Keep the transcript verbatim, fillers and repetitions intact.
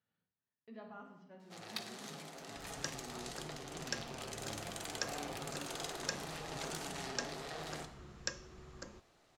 In der Basisversion.